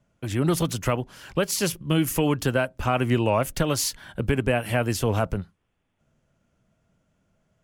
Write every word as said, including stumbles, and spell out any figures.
Because you're in all sorts of trouble. Let's just move forward to that part of your life. Tell us a bit about how this all happened.